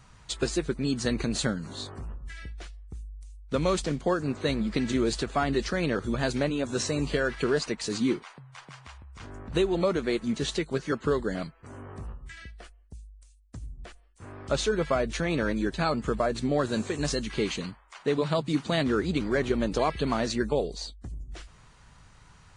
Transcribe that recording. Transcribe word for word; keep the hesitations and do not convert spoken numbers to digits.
Specific needs and concerns. The most important thing you can do is to find a trainer who has many of the same characteristics as you. They will motivate you to stick with your program. A certified trainer in your town provides more than fitness education. They will help you plan your eating regimen to optimize your goals.